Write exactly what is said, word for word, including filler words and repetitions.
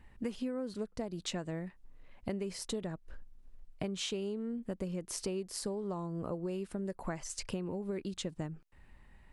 The heroes looked at each other, and they stood up, and shame that they had stayed so long away from the quest came over each of them.